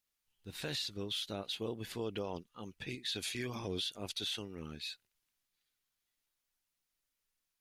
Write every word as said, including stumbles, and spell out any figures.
The festival starts well before dawn and peaks a few hours after sunrise.